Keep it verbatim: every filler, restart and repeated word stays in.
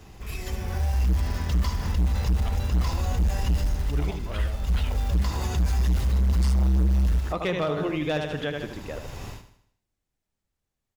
What do you mean? Okay, but who are you guys projected together?